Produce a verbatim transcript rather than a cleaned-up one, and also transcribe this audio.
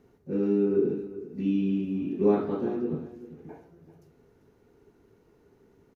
eh, di luar kota itu Pak.